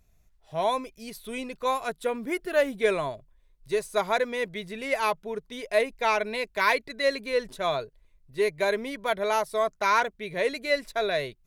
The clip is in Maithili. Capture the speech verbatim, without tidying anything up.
हम ई सुनि कऽ अचंभित रहि गेलहुँ जे शहरमे बिजली आपूर्ति एहि कारणेँ काटि देल गेल छल जे गर्मी बढ़लासँ तार पिघलि गेल छलैक।